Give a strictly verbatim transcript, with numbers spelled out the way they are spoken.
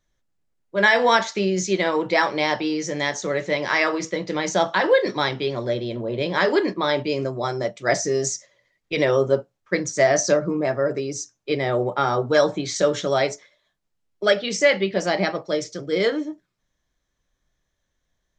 When I watch these, you know, Downton Abbeys and that sort of thing, I always think to myself, I wouldn't mind being a lady in waiting. I wouldn't mind being the one that dresses, you know, the princess or whomever, these, you know, uh, wealthy socialites. Like you said, because I'd have a place to live.